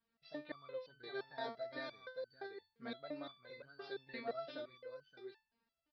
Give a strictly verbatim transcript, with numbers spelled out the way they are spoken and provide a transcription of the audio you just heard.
સંખ્યામાં લોકો ભેગા થયા હતા જ્યારે મેલબર્નમાં મેલબર્ન સર્વે ડોલ સર્વિસ